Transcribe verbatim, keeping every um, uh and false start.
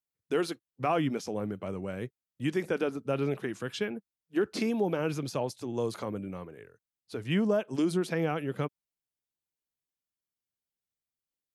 there's a value misalignment, by the way. You think that doesn't, that doesn't create friction? Your team will manage themselves to the lowest common denominator. So if you let losers hang out in your company,